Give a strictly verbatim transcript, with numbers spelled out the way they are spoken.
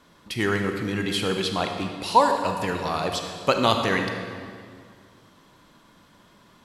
Volunteering or community service might be part of their lives, but not their entire